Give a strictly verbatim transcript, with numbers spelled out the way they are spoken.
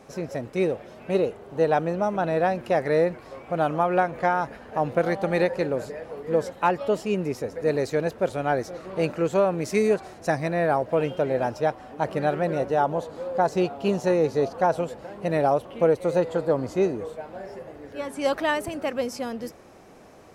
Sin sentido. Mire, de la misma manera en que agreden con arma blanca a un perrito, mire que los, los altos índices de lesiones personales e incluso de homicidios se han generado por intolerancia aquí en Armenia. Llevamos casi quince, dieciséis casos generados por estos hechos de homicidios. ¿Y ha sido clave esa intervención de